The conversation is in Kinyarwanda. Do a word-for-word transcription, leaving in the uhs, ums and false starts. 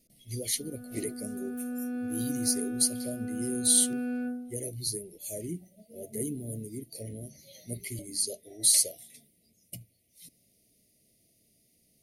ntibashobora kubireka ngo biyirize ubusa kandi Yesu yaravuze ngo hari abadayimoni birukanwa no kwiyiriza ubusa.